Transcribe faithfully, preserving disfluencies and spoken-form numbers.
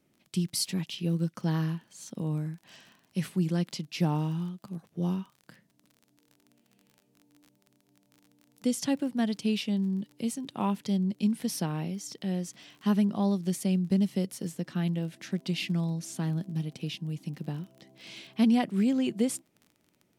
deep stretch yoga class, or if we like to jog or walk. This type of meditation isn't often emphasized as having all of the same benefits as the kind of traditional silent meditation we think about. And yet really this